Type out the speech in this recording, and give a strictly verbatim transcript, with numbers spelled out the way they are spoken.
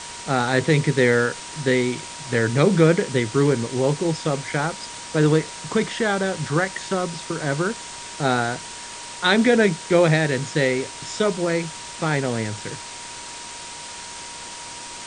Uh, I think they're they they're no good. They ruin local sub shops. By the way, quick shout out, Drek Subs Forever. Uh, I'm gonna go ahead and say Subway, final answer.